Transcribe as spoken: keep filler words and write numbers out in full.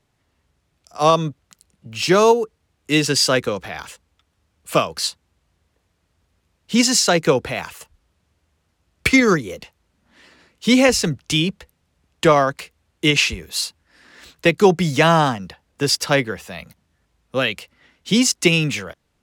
Um, Joe is a psychopath, folks. He's a psychopath. Period. He has some deep, dark issues that go beyond this Tiger thing. Like, he's dangerous.